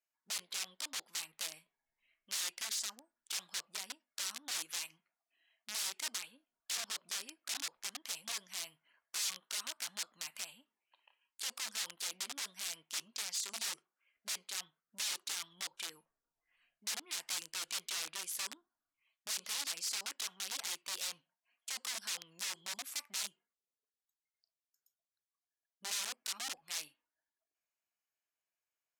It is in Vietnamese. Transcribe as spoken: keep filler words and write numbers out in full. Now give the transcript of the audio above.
bên trong có một vạn tệ. Ngày thứ sáu, trong hộp giấy có mười vạn. Ngày thứ bảy, trong hộp giấy có một tấm thẻ ngân hàng, còn có cả mật mã thẻ. Chu Công Hồng chạy đến ngân hàng kiểm tra số dư, bên trong vừa tròn một triệu. Đúng là tiền từ trên trời rơi xuống. Nhìn thấy dãy số trong máy a tê em, Chu Công Hồng như muốn phát điên. Nếu có một ngày